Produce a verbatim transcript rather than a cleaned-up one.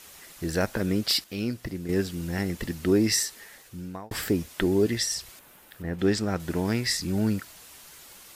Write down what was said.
exatamente entre mesmo, né? Entre dois malfeitores, né? Dois ladrões, e um